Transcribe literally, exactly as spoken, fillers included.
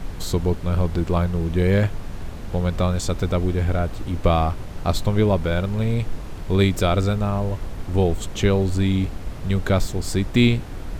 sobotného deadlineu udeje. Momentálne sa teda bude hrať iba Aston Villa Burnley, Leeds Arsenal, Wolves Chelsea, Newcastle City